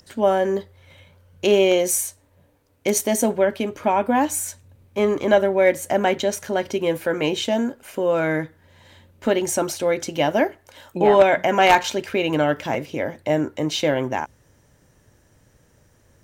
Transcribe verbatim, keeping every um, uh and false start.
one is, is this a work in progress? In, in other words, am I just collecting information for putting some story together? Yeah. Or am I actually creating an archive here and, and sharing that?